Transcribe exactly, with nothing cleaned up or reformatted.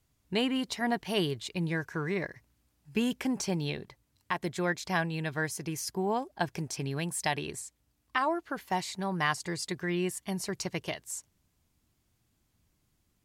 Maybe turn a page in your career. Be continued at the Georgetown University School of Continuing Studies. Our professional master's degrees and certificates